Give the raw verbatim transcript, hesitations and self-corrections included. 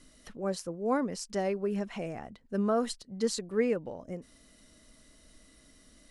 was the warmest day we have had, the most disagreeable in